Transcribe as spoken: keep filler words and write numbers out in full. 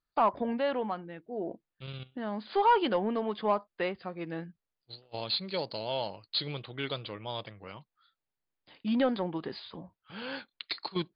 다 공대로만 내고 음, 그냥 수학이 너무너무 좋았대, 자기는. 우와, 신기하다. 지금은 독일 간지 얼마나 된 거야? 이 년 정도 됐어. 그